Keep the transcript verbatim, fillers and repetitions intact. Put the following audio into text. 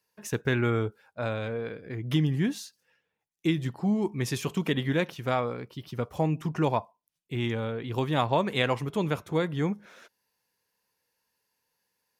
qui s'appelle euh, euh, Gemilius. Et du coup, mais c'est surtout Caligula qui va, euh, qui, qui va prendre toute l'aura. Et euh, il revient à Rome. Et alors, je me tourne vers toi, Guillaume.